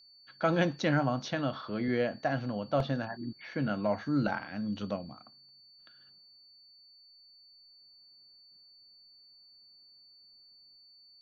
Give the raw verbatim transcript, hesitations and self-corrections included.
刚跟健身房签了合约，但是呢，我到现在还没去呢，老是懒，你知道吗？